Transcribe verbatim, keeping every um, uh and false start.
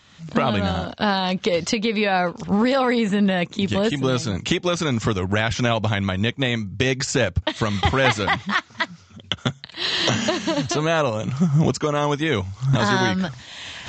Probably not. Uh, get, to give you a real reason to keep yeah, listening. Keep listening. Keep listening for the rationale behind my nickname, Big Sip from prison. So, Madeline, what's going on with you? How's your um, week?